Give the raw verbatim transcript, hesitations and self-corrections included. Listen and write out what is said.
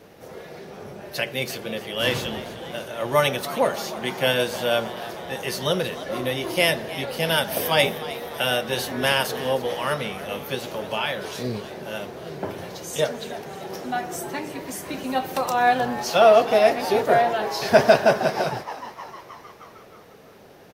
Techniques of manipulation are running its course because um, it's limited. You know, you can't, you cannot fight uh, this mass global army of physical buyers. Mm. Uh, yeah. Max, thank you for speaking up for Ireland. Oh, okay, thank super. You very much.